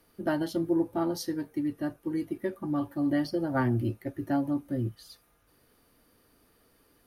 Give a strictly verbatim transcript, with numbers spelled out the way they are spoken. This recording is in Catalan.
Va desenvolupar la seva activitat política com a alcaldessa de Bangui, capital del país.